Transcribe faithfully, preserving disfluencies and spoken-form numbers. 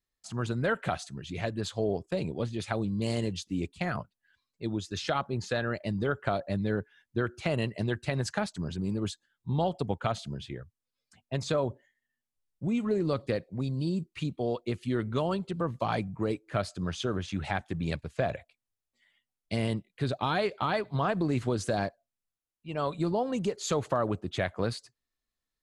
customers and their customers. You had this whole thing. It wasn't just how we managed the account. It was the shopping center and their cut and their their tenant and their tenant's customers. I mean, there was multiple customers here. And so we really looked at, we need people, if you're going to provide great customer service, you have to be empathetic. And because I, I, my belief was that, you know, you'll only get so far with the checklist.